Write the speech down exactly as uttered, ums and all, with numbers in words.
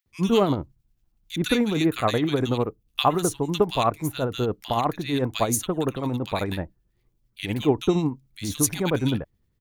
എന്തുവാണ്? ഇത്രയും വലിയ കടയിൽ വരുന്നവർ അവരുടെ സ്വന്തം പാർക്കിംഗ് സ്ഥലത്ത് പാർക്ക് ചെയ്യാൻ പൈസ കൊടുക്കണമെന്ന് പറയുന്നേ എനിക്ക് ഒട്ടും വിശ്വസിക്കാൻ പറ്റുന്നില്ല.